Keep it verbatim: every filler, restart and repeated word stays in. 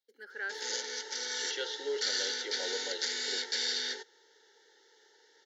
Хорошо. Сейчас сложно найти маломальский круг.